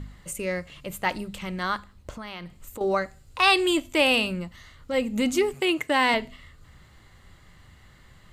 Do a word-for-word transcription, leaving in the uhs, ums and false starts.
this year, it's that you cannot plan for anything. Like, did you think that